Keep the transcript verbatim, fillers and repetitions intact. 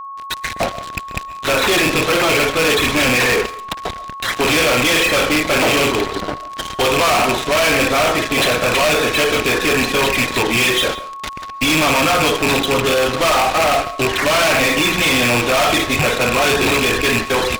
za sjednicu predlažem sljedeći dnevni red. Pod jedan vječka pitanja i odluku. Pod dva usvajanje zapisnika sa dvadeset četvrte sjednice općinskog vijeća. Imamo nadopunu pod dva a usvajanje izmijenjenog zapisnika sa dvadeset druge sjednice općinskog